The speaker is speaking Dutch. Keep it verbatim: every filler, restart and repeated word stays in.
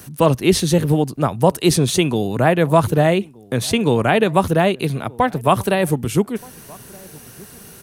wat het is. Ze zeggen bijvoorbeeld, nou, wat is een single-rijder-wachtrij? Een single-rijder-wachtrij is een aparte wachtrij voor bezoekers